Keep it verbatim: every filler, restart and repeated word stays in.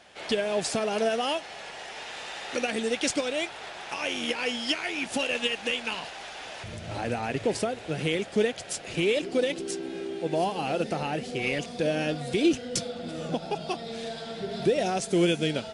Ikke offside er det da. Men det er heller ikke scoring. Ai, ai, ai, for en redning da! Nei, det er ikke offside. Det er helt korrekt. Helt korrekt. Og da er jo dette her helt uh, vilt. Det er stor redning da.